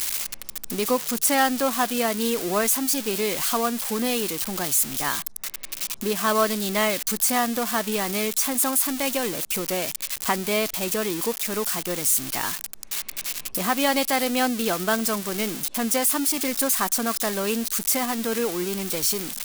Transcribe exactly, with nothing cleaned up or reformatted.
미국 부채한도 합의안이 오월 삼십일일 하원 본회의를 통과했습니다. 미 하원은 이날 부채한도 합의안을 찬성 삼백십사 표 대 반대 백십칠 표로 가결했습니다. 합의안에 따르면 미 연방정부는 현재 삼십일조 사천억 달러인 부채 한도를 올리는 대신